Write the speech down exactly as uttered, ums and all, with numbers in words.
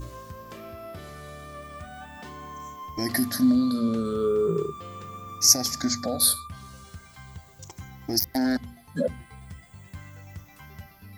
Bah, que tout le monde euh, sache ce que je pense. Parce que...